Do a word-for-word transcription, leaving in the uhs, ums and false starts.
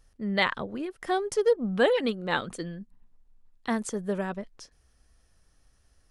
"Now we have come to the Burning Mountain," answered the rabbit.